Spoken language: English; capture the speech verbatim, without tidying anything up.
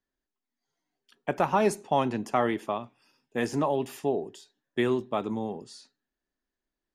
At the highest point in Tarifa there is an old fort, built by the Moors.